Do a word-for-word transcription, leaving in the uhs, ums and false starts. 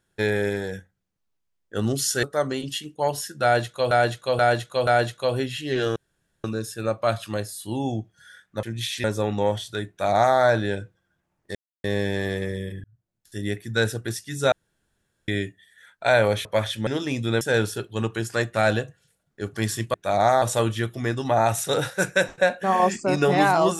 É, eu não sei exatamente em qual cidade, qual cidade, qual cidade, qual cidade, qual região, né? Se é na parte mais sul, na parte mais ao norte da Itália. É, teria que dar essa pesquisada. Porque, ah, eu acho a parte mais lindo, né? Sério, se- quando eu penso na Itália, eu penso em passar o dia comendo massa e Nossa, não nos real. museus.